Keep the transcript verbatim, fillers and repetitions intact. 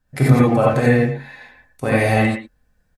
que por parte, pues,